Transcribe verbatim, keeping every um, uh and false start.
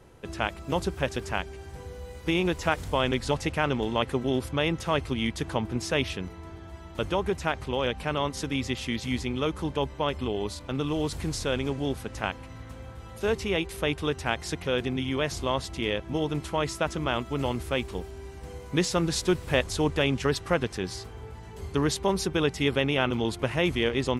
Attack, not a pet attack. Being attacked by an exotic animal like a wolf may entitle you to compensation. A dog attack lawyer can answer these issues using local dog bite laws, and the laws concerning a wolf attack. thirty-eight fatal attacks occurred in the U S last year, more than twice that amount were non-fatal. Misunderstood pets or dangerous predators. The responsibility of any animal's behavior is on